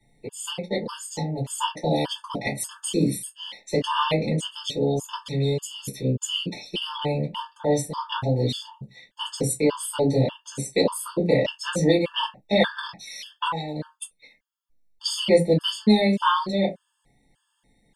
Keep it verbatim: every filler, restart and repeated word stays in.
Excitement and psychological expertise to guide individuals and communities through deep healing and personal evolution. It just feels so good. It just feels so good. Just reading that paragraph. Um, she is the visionary founder